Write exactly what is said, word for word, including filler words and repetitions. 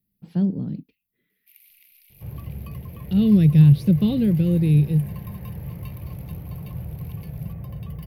felt like. Oh my gosh, the vulnerability is